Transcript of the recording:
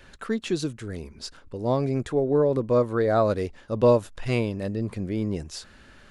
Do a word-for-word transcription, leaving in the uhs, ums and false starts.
creatures of dreams, belonging to a world above reality, above pain and inconvenience.